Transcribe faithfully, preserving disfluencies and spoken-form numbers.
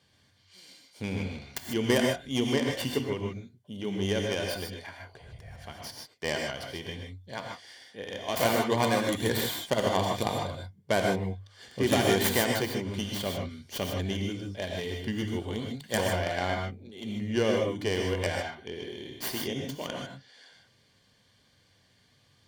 Hmm. Jo, mere, jo mere jeg kigger på den, jo mere vil jeg altså lidt, ja, okay, det er faktisk, det er faktisk fedt, ikke? Ja. Øh, og der, du har nævnt I P S, før du har forklaret, hvad det nu? Det er bare skærmteknologi, som, som panelet er bygget på, ikke? Ja. Der er en nyere udgave af øh, T N, tror jeg.